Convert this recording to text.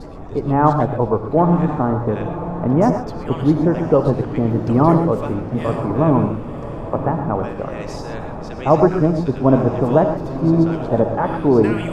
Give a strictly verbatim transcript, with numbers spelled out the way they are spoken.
It now has over four hundred scientists, and yes, its research scope has expanded beyond O T and O T alone, but that's how it started. Albert Schweitzer is one of the select few that have actually